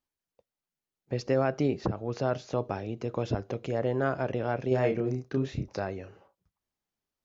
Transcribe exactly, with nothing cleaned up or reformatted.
Beste bati saguzar zopa egiteko saltokiarena harrigarria iruditu zitzaion.